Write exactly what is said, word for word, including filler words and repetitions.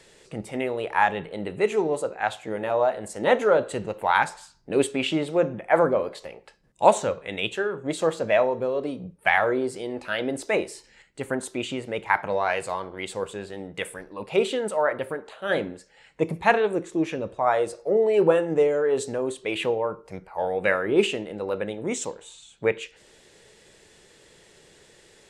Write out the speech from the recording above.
Continually added individuals of Astrionella and Synedra to the flasks, no species would ever go extinct. Also, in nature, resource availability varies in time and space. Different species may capitalize on resources in different locations or at different times. The competitive exclusion applies only when there is no spatial or temporal variation in the limiting resource, which